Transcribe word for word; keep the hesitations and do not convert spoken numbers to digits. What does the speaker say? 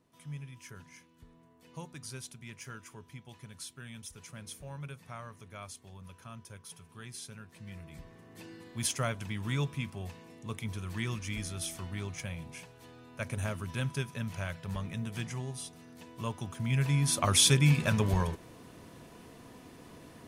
Community Church. Hope exists to be a church where people can experience the transformative power of the gospel in the context of grace-centered community. We strive to be real people looking to the real Jesus for real change that can have redemptive impact among individuals, local communities, our city, and the world.